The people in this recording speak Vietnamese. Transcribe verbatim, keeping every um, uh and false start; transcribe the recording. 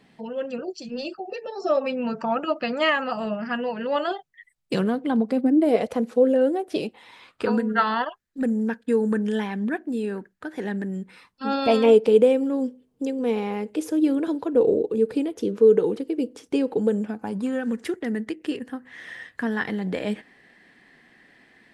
Ồ, luôn nhiều lúc chị nghĩ không biết bao giờ mình mới có được cái nhà mà ở Hà Nội luôn á. Kiểu nó là một cái vấn đề ở thành phố lớn á chị, kiểu Ừ mình đó. mình mặc dù mình làm rất nhiều, có thể là mình cày Ừ. ngày cày đêm luôn, nhưng mà cái số dư nó không có đủ, nhiều khi nó chỉ vừa đủ cho cái việc chi tiêu của mình, hoặc là dư ra một chút để mình tiết kiệm thôi, còn lại là để